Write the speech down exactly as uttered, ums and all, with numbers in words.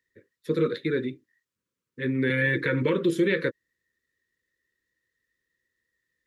الفترة الأخيرة دي إن كان برضو سوريا كانت